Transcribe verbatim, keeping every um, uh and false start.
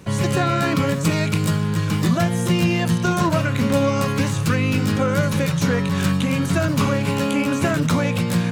The timer tick. Let's see if the runner can pull off this frame perfect trick. Game's done quick, game's done quick.